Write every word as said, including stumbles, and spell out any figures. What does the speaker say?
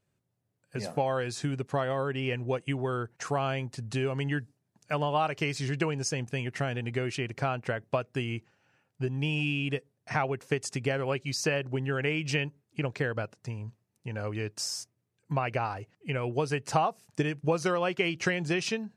as yeah. far as who the priority and what you were trying to do. I mean, you're in a lot of cases, you're doing the same thing. You're trying to negotiate a contract, but the the need, how it fits together. Like you said, when you're an agent, you don't care about the team. You know, it's my guy. You know, was it tough? Did it? Was there like a transition